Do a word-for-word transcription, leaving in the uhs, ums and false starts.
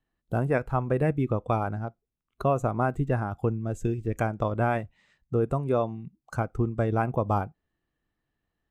หลังจากทำไปได้ปีกว่าๆนะครับก็สามารถที่จะหาคนมาซื้อกิจการต่อได้โดยต้องยอมขาดทุนไปล้านกว่าบาท